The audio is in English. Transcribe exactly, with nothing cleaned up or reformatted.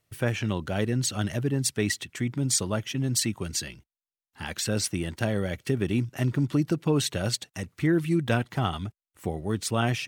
Professional guidance on evidence-based treatment selection and sequencing. Access the entire activity and complete the post-test at peerview.com forward slash